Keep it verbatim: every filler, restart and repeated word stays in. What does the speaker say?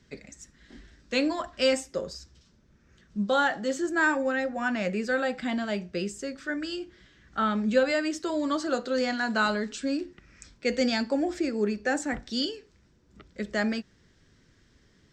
Okay, guys. Tengo estos. But this is not what I wanted. These are like kind of like basic for me. Um, yo había visto unos el otro día en la Dollar Tree que tenían como figuritas aquí. If that makes